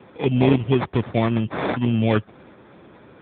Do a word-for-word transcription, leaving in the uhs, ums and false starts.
it made his performance seem more